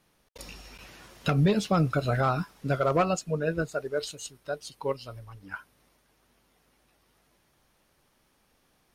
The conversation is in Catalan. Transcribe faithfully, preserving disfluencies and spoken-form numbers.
També es va encarregar de gravar les monedes de diverses ciutats i corts d'Alemanya.